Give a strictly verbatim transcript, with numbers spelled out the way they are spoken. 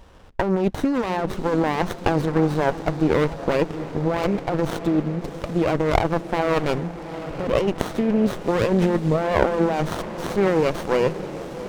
Only two lives were lost as a result of the earthquake, one of a student, the other of a fireman, but eight students were injured more or less seriously.